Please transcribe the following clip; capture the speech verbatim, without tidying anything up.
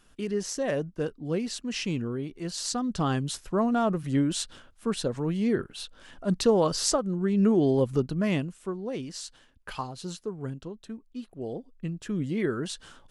It is said that lace machinery is sometimes thrown out of use for several years, until a sudden renewal of the demand for lace causes the rental to equal, in two years,